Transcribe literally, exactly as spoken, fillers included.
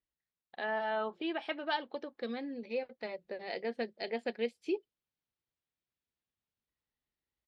آه وفي بحب بقى الكتب كمان اللي هي بتاعت أجاثا أجاثا كريستي.